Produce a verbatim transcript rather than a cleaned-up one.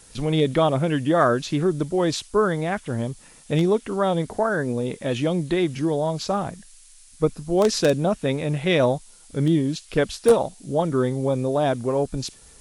When he had gone a hundred yards, he heard the boys spurring after him, and he looked around inquiringly as young Dave drew alongside. But the boys said nothing, and Hale, amused, kept still, wondering when the lad would open.